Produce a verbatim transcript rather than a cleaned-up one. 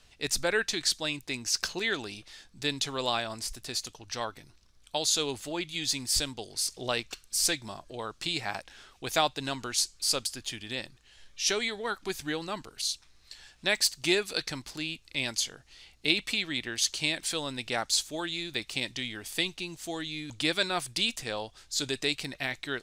It's better to explain things clearly than to rely on statistical jargon. Also, avoid using symbols like sigma or p-hat without the numbers substituted in. Show your work with real numbers. Next, give a complete answer. A P readers can't fill in the gaps for you. They can't do your thinking for you. Give enough detail so that they can accurately